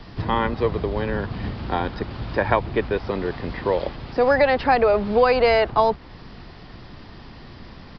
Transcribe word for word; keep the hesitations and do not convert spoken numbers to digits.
times over the winter uh, to, to help get this under control. So we're going to try to avoid it all